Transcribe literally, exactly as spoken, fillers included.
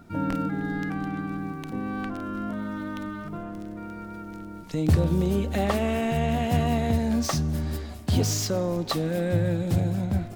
Think of me as your soldier,